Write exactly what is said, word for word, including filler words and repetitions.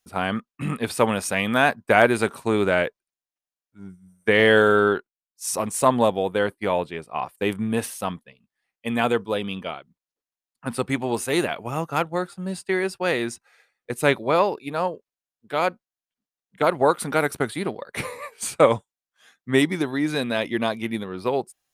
Time, if someone is saying that, that is a clue that they're s on some level, their theology is off. They've missed something, and now they're blaming God. And so people will say that, "Well, God works in mysterious ways." It's like, well, you know, God God works and God expects you to work. So, maybe the reason that you're not getting the results